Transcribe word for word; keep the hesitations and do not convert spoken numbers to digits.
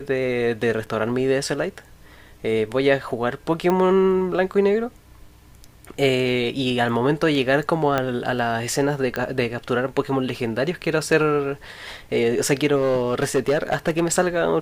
de, de restaurar mi D S Lite. Eh, voy a jugar Pokémon blanco y negro. Eh, y al momento de llegar como a, a las escenas de, de capturar Pokémon legendarios, quiero hacer, eh, o sea, quiero resetear hasta que me salga